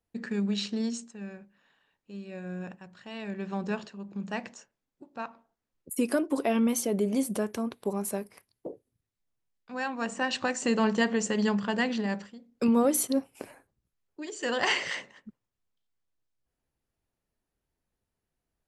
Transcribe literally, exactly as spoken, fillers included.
que wishlist euh, et euh, après euh, le vendeur te recontacte ou pas. C'est comme pour Hermès, il y a des listes d'attente pour un sac. Ouais, on voit ça. Je crois que c'est dans Le Diable s'habille en Prada que je l'ai appris. Moi aussi. Oui, c'est vrai.